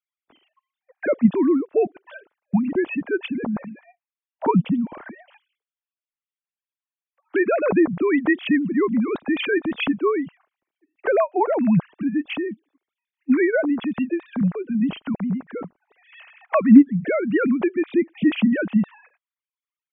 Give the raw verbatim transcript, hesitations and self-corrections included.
Capítulo opt. Universitățile mele. Continuare. Pe data de doi decembrie o mie nouă sute șaizeci și doi, pe la ora unsprezece, nu era nici zi de sâmbătă, nici duminică, a venit gardianul de pe secție și i-a zis: